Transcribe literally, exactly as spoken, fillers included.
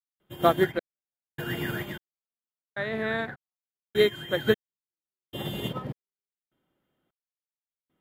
काफ़ी आए हैं। ये एक स्पेशल